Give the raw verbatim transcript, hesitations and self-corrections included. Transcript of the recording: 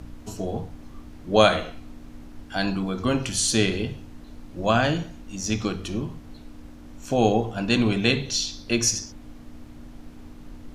for y, and we're going to say y is equal to four, and then we let x